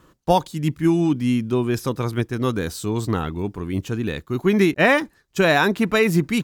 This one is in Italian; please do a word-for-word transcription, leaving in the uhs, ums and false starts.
pochi di più di dove sto trasmettendo adesso, Osnago, provincia di Lecco, e quindi eh? Cioè anche i paesi piccoli